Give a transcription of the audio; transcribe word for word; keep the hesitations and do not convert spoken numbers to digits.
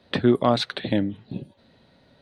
Who asked him?